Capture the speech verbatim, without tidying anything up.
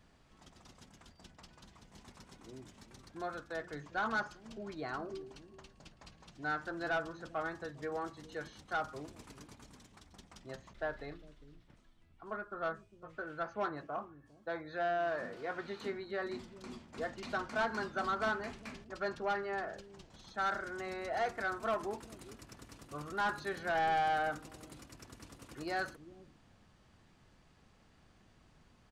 Może to jakoś zamaskuję. Następny raz muszę pamiętać wyłączyć się z czatu. Niestety. A może to zas zasłonię to. Także jak będziecie widzieli jakiś tam fragment zamazany, ewentualnie czarny ekran w rogu, to znaczy, że jest